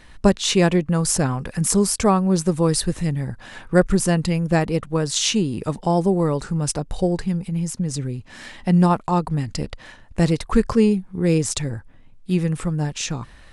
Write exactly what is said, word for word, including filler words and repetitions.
But she uttered no sound, and so strong was the voice within her, representing that it was she of all the world who must uphold him in his misery, and not augment it, that it quickly raised her, even from that shock.